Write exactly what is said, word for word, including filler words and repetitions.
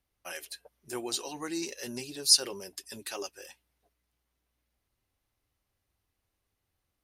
There was already a native settlement in Calape.